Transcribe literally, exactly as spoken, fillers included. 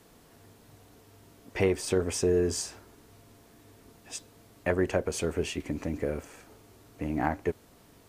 paved surfaces, just every type of surface you can think of being active.